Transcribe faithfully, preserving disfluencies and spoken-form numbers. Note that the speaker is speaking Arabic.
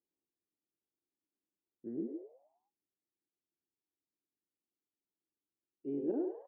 إمم. إيه ده؟